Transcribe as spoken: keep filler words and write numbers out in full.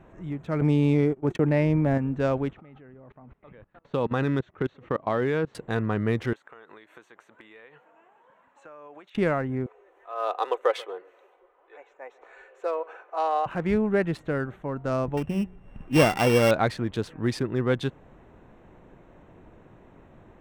you telling me what's your name and uh, which major you're from. Okay. So my name is Christopher Arias, and my major is currently Physics B A. So which year are you? Uh, I'm a freshman. Nice, nice. So uh, have you registered for the voting? Yeah, I uh, actually just recently registered.